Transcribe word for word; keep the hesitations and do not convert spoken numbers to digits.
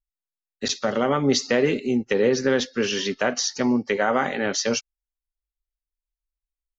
Es parlava amb misteri i interès de les preciositats que amuntegava en els seus